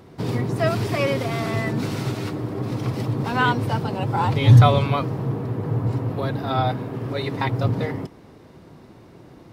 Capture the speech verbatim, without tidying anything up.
You're so excited and my mom's definitely gonna cry. Can you tell them what what uh what you packed up there?